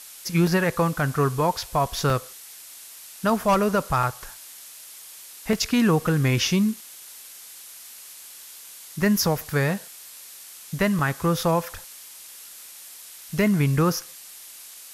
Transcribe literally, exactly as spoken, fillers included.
User account control box pops up. Now follow the path. H key local machine, then software, then Microsoft, then Windows,